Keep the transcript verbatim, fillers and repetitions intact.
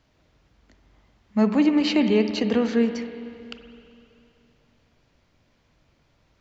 мы будем еще легче дружить